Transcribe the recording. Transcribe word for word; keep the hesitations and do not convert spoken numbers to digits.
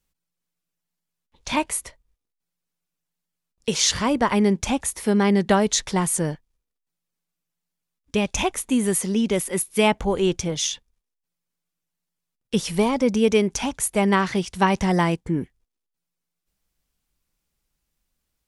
Text. Ich schreibe einen Text für meine Deutschklasse. Der Text dieses Liedes ist sehr poetisch. Ich werde dir den Text der Nachricht weiterleiten.